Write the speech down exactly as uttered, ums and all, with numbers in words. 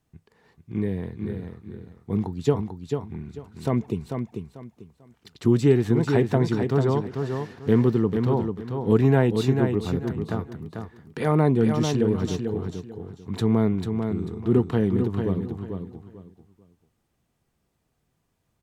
네, 네, 네. 원곡이죠. 원곡이죠. 음. Something, Something, Something. 조지 해리스는 가입 당시부터 저 멤버들로부터 어린아이 취급을 받았답니다. 빼어난 연주 실력을 가졌고, 엄청난 정말 노력파임에도 불구하고.